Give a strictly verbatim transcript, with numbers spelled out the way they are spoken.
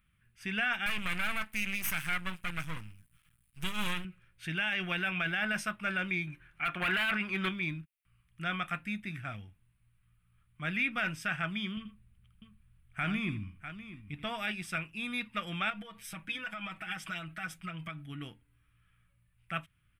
Sila ay mananatili sa habang panahon. Doon, sila ay walang malalasap na lamig at wala ring inumin na makatitighaw. Maliban sa hamim, hamim, hamim. Ito ay isang init na umabot sa pinakamataas na antas ng paggulo. Tap-